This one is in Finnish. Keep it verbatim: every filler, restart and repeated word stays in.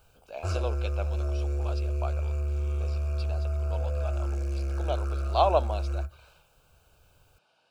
Mutta eihän siellä ollut ketään muuta kuin sukulaisia paikalla. Ei sinänsä niin nolotilanne ollut. Mutta sitten kun mä rupesin laulamaan sitä